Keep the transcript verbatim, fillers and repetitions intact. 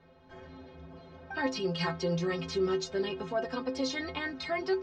Our team captain drank too much the night before the competition and turned up